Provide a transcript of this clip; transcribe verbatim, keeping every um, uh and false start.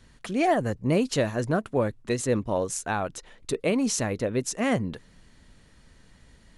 clear that nature has not worked this impulse out to any sight of its end.